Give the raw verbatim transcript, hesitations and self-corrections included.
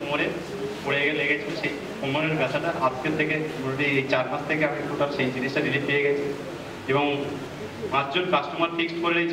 কোমরে পড়ে গিয়ে লেগেছিল, সেই কোমরের ব্যথাটা আজকের থেকে মোটামুটি চার মাস থেকে আমি টোটাল সেই জিনিসটা রিলিফ পেয়ে গেছি এবং পাঁচজন কাস্টমার ফিক্সড করে